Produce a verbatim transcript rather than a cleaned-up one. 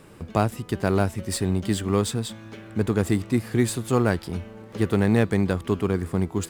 Πάθη και τα λάθη της ελληνικής γλώσσας με τον καθηγητή Χρήστο Τσολάκη για τον εννιακόσια πενήντα οκτώ του ραδιοφωνικού